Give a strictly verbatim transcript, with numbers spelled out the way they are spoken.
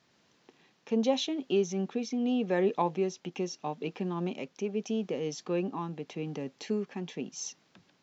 Congestion is increasingly very obvious because of economic activity that is going on between the two countries